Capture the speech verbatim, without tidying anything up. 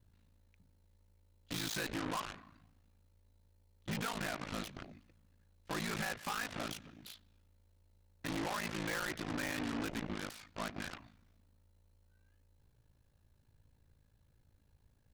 Jesus said, you're lying. You don't have a husband, for you have had five husbands, and you aren't even married to the man you're living with right now.